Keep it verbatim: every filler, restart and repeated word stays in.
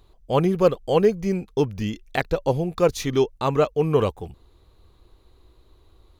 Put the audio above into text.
অনির্বাণ অনেক দিন অবধি একটা অহংকার ছিল আমরা অন্য রকম